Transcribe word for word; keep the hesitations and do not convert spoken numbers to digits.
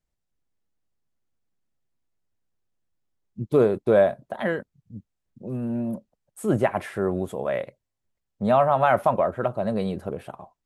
对对，但是嗯，自家吃无所谓，你要上外面饭馆吃，他肯定给你特别少。